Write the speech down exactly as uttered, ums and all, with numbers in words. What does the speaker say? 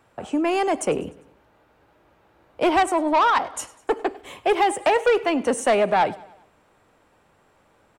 humanity. It has a lot. It has everything to say about